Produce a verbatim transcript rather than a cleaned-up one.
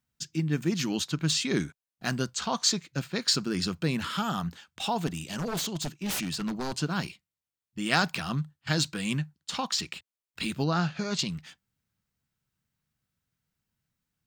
individuals to pursue, and the toxic effects of these have been harm, poverty, and all sorts of issues in the world today. The outcome has been toxic. People are hurting.